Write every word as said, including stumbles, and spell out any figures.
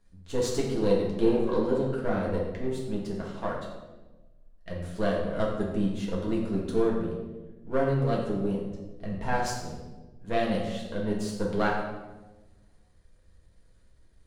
gesticulated, gave a little cry that pierced me to the heart, and fled up the beach obliquely toward me, running like the wind, and past me, vanished amidst the black